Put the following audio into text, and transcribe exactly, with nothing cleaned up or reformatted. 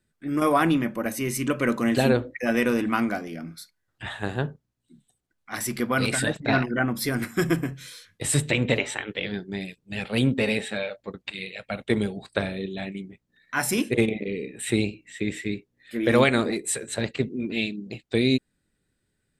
un nuevo anime, por así decirlo, pero con el fin Claro. verdadero del manga, digamos. Ajá. Así que bueno, tal Eso vez sea una está, gran opción. eso está interesante, me, me, me reinteresa porque aparte me gusta el anime. ¿Ah, sí? Eh, sí, sí, sí. Qué Pero bien. bueno, eh, sa- sabes que estoy